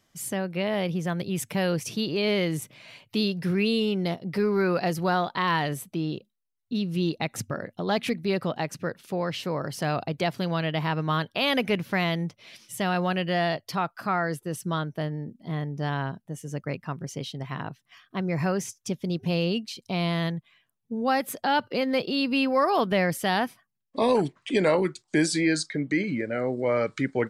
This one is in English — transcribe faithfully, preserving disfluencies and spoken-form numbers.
So good. He's on the East Coast. He is the green guru as well as the E V expert, electric vehicle expert for sure. So I definitely wanted to have him on, and a good friend. So I wanted to talk cars this month, and and uh, this is a great conversation to have. I'm your host, Tiffany Page, and what's up in the E V world there, Seth? Oh, you know, it's busy as can be. You know, uh, people are